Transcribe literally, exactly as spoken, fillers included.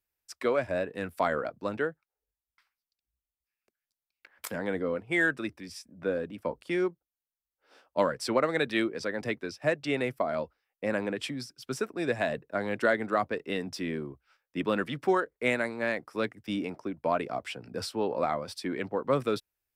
Let's go ahead and fire up Blender. Now I'm going to go in here, delete these, the default cube. All right, so what I'm going to do is I'm going to take this head D N A file, and I'm going to choose specifically the head. I'm going to drag and drop it into the Blender viewport, and I'm going to click the include body option. This will allow us to import both of those